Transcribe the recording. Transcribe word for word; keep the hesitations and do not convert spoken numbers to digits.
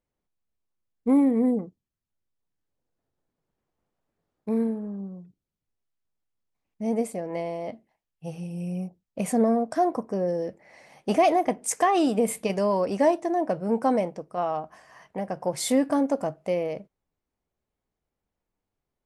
うんうん。うーん。ね、ですよね。へえ。え、その韓国、意外なんか近いですけど、意外となんか文化面とか、なんかこう習慣とかって、